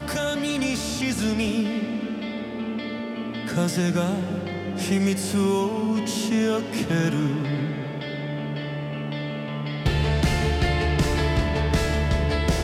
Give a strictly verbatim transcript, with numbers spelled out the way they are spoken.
髪に沈み風が秘密を打ち明ける